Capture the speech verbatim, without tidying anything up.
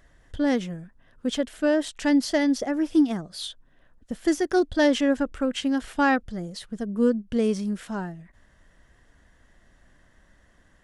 Pleasure, which at first transcends everything else. The physical pleasure of approaching a fireplace with a good blazing fire.